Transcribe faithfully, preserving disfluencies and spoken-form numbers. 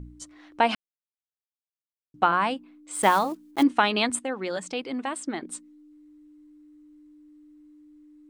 by buy, sell, and finance their real estate investments.